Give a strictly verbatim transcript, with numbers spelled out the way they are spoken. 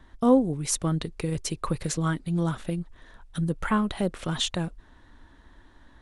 "Oh," responded Gertie, quick as lightning, laughing, and the proud head flashed out.